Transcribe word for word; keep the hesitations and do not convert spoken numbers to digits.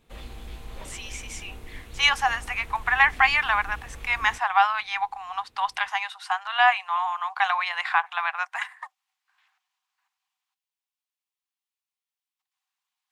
Sí, sí, sí. Sí, o sea, desde que compré el air fryer, la verdad es que me ha salvado, llevo como unos dos, tres años usándola y no, nunca la voy a dejar, la verdad.